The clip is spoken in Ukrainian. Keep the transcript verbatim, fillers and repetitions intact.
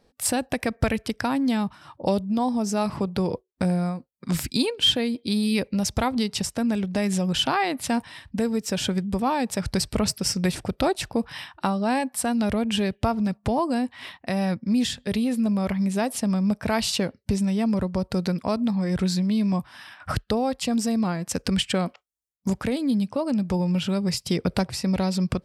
це таке перетікання одного заходу е, в інший, і насправді частина людей залишається, дивиться, що відбувається, хтось просто сидить в куточку, але це народжує певне поле е, між різними організаціями. Ми краще пізнаємо роботу один одного і розуміємо, хто чим займається, тому що в Україні ніколи не було можливості отак всім разом